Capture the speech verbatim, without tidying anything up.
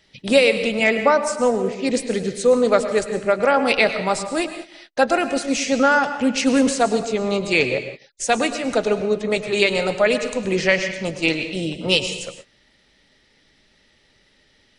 Я, Евгения Альбат, снова в эфире с традиционной воскресной программой «Эхо Москвы», которая посвящена ключевым событиям недели, событиям, которые будут иметь влияние на политику ближайших недель и месяцев.